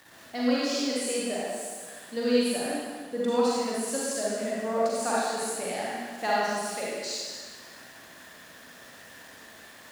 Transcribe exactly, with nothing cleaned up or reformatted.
And when she had said this, Louisa, the daughter his sister who had brought to such despair, fell at his feet.